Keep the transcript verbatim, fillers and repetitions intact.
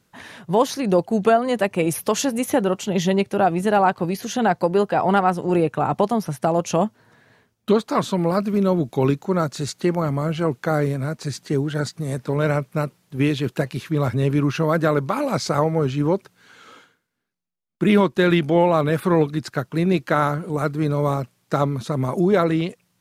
vošli do kúpeľne takej stošesťdesiatročnej žene, ktorá vyzerala ako vysušená kobylka, ona vás uriekla. A potom sa stalo čo? Dostal som ladvinovú koliku na ceste, moja manželka je na ceste úžasne tolerantná, vie, že v takých chvíľach nevyrušovať, ale bála sa o môj život. Pri hoteli bola nefrologická klinika Ladvinová, tam sa ma ujali